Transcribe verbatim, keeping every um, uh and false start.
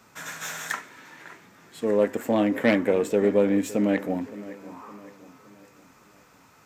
Sort of like the flying crank ghost, everybody needs to make one.